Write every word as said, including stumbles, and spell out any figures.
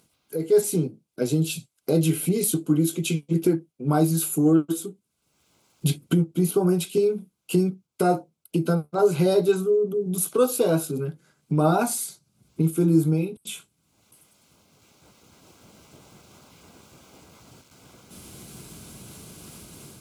É que assim, a gente é difícil, por isso que tinha que ter mais esforço, de, principalmente quem quem está quem tá nas rédeas do, do, dos processos, né? Mas, infelizmente...